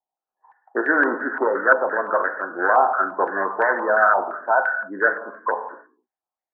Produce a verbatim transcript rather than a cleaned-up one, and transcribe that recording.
És un edifici aïllat de planta rectangular entorn al qual hi ha adossats diversos cossos.